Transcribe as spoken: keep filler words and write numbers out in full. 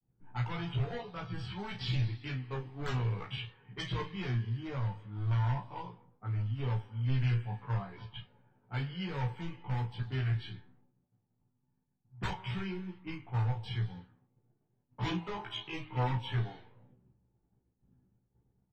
according to all that is written in the Word. It will be a year of love and a year of living for Christ. A year of incorruptibility. Doctrine incorruptible. Conduct incorruptible.